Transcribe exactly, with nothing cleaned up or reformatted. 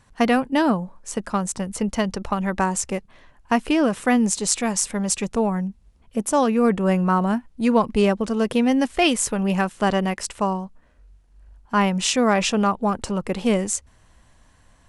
"I don't know," said Constance, intent upon her basket. "I feel a friend's distress for Mister Thorne." "It's all your doing, mamma. You won't be able to look him in the face when we have Fleda next fall." "I am sure I shall not want to look at his."